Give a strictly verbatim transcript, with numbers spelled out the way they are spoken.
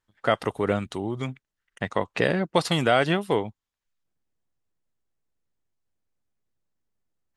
Ficar procurando tudo. É qualquer oportunidade eu vou.